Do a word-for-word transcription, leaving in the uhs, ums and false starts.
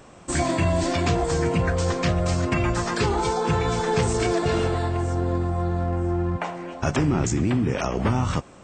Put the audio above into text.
אתם מאזינים לארבע